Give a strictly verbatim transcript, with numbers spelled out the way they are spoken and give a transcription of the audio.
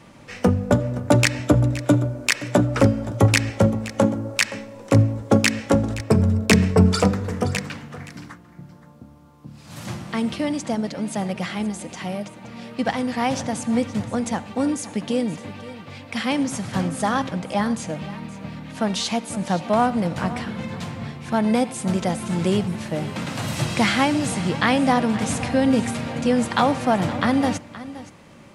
Ein König, der mit uns seine Geheimnisse teilt, über ein Reich, das mitten unter uns beginnt. Geheimnisse von Saat und Ernte, von Schätzen verborgen im Acker, von Netzen, die das Leben füllen. Geheimnisse, die Einladung des Königs, die uns auffordern, anders